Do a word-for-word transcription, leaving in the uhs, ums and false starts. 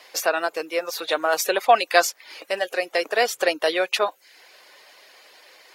Estarán atendiendo sus llamadas telefónicas en el treinta y tres, treinta y ocho,